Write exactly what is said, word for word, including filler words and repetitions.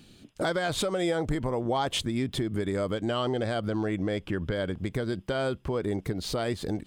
I've asked so many young people to watch the YouTube video of it. Now I'm going to have them read Make Your Bed because it does put in concise and